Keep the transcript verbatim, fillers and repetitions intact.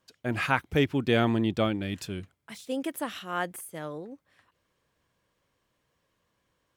and hack people down when you don't need to? I think it's a hard sell.